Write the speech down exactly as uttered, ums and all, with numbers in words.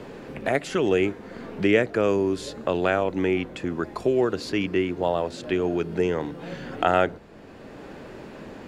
Actually, the Echoes allowed me to record a C D while I was still with them. I